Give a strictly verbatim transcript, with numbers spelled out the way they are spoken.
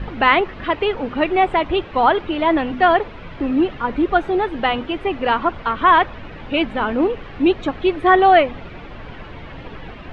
Bank खाते उघडण्यासाठी call केल्यानंतर तुम्ही आधीपासूनच बँकेचे ग्राहक आहात हे जाणून मी चकित झालोय.